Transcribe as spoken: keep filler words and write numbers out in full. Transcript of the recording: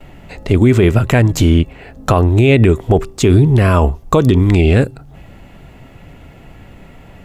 thì quý vị và các anh chị còn nghe được một chữ nào có định nghĩa?